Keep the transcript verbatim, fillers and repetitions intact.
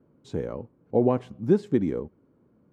sale, or watch this video